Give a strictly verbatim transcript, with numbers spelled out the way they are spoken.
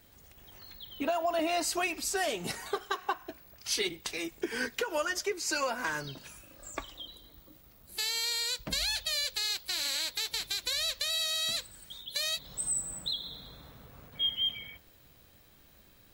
You don't want to hear Sweep sing? Cheeky. Come on, let's give Sue a hand.